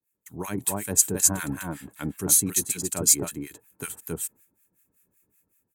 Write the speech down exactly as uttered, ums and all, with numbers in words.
right festive hand, and proceeded to study it. The, the